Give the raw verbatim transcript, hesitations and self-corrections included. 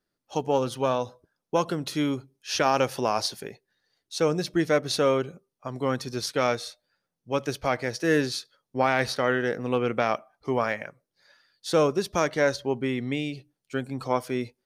Hope all is well. Welcome to Shot of Philosophy. So in this brief episode, I'm going to discuss what this podcast is, why I started it, and a little bit about who I am. So this podcast will be me drinking coffee